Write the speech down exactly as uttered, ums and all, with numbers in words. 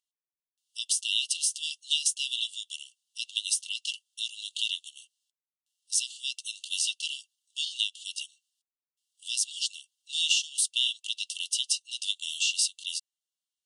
Обстоятельства не оставили выбора. Администратор Эрма Керригана. Захват Инквизитора был необходим. Возможно, мы еще успеем предотвратить надвигающийся кризис.